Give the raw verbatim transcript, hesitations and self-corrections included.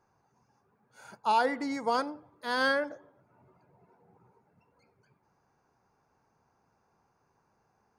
I D one and